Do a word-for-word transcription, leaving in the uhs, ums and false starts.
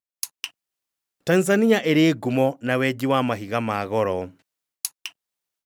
Tanzania ĩrĩ ngumo na wenji wa mahiga ma goro.